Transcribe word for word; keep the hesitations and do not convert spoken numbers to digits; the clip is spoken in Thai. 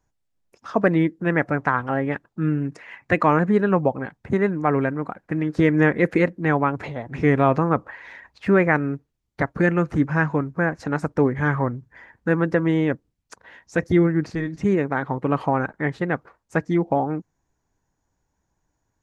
เข้าไปในในแมปต่างๆอะไรเงี้ยอืมแต่ก่อนที่พี่เล่นโรบอกเนี่ยพี่เล่น Valorant มาก่อนเป็นเกมแนว เอฟ พี เอส แนววางแผนคือเราต้องแบบช่วยกันกับเพื่อนร่วมทีมห้าคนเพื่อชนะศัตรูอีกห้าคนโดยมันจะมีแบบสกิลยูทิลิตี้ต่างๆของตัวละครอ่ะอย่างเช่นแบบสกิลของ